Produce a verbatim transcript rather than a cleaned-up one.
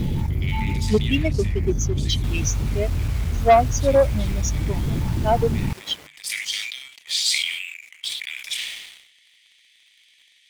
Le prime competizioni ciclistiche si svolsero nella seconda metà del Novecento.